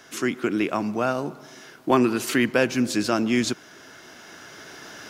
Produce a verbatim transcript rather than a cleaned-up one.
frequently unwell. One of the three bedrooms is unusable.